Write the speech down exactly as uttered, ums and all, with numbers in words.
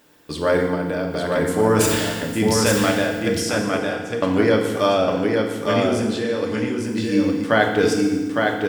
was writing my dad back and forth. He'd send my dad. He'd send my dad. Um, we have. Uh, we have. Uh, when he was in jail. When he was in jail, he practiced. He practiced.